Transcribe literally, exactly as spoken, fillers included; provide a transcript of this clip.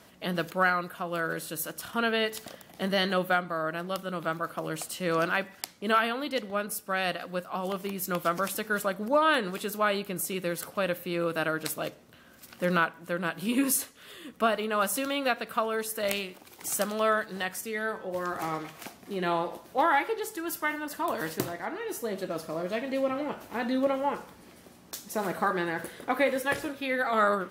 and the brown color is just a ton of it. And then November, and I love the November colors too. And I, you know, I only did one spread with all of these November stickers, like one, which is why you can see there's quite a few that are just like, they're not, they're not used. But, you know, assuming that the colors stay similar next year, or, um, you know, or I could just do a spread in those colors. Because, like, I'm not a slave to those colors. I can do what I want. I do what I want. Sound like Cartman there. Okay, this next one here are